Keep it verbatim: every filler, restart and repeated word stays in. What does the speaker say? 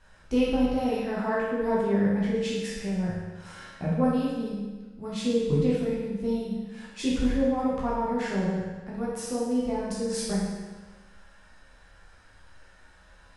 Day by day her heart grew heavier and her cheeks paler, and one evening, when she had waited for him in vain, she put her water pot on her shoulder and went slowly down to the spring.